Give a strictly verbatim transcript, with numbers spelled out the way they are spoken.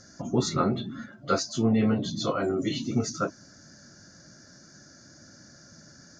Russland, das zunehmend zu einem wichtigen Strategischen